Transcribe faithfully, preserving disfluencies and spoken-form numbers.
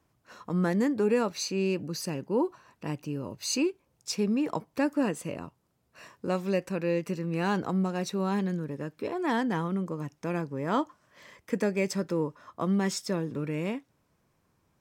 엄마는 노래 없이 못 살고 라디오 없이 재미없다고 하세요. 러브레터를 들으면 엄마가 좋아하는 노래가 꽤나 나오는 것 같더라고요. 그 덕에 저도 엄마 시절 노래